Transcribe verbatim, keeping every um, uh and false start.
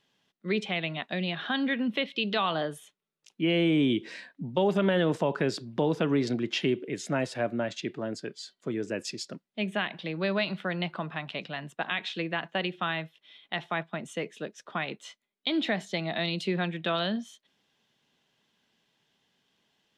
retailing at only one hundred fifty dollars. Yay! Both are manual focus, both are reasonably cheap. It's nice to have nice cheap lenses for your Z system. Exactly. We're waiting for a Nikon Pancake lens, but actually that thirty-five f five point six looks quite interesting at only two hundred dollars.